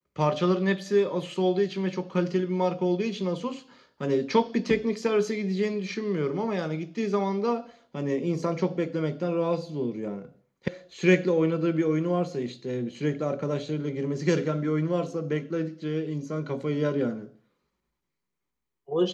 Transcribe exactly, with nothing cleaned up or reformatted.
Parçaların hepsi Asus olduğu için ve çok kaliteli bir marka olduğu için Asus, hani çok bir teknik servise gideceğini düşünmüyorum ama yani gittiği zaman da hani insan çok beklemekten rahatsız olur yani. Sürekli oynadığı bir oyunu varsa, işte sürekli arkadaşlarıyla girmesi gereken bir oyun varsa bekledikçe insan kafayı yer yani. O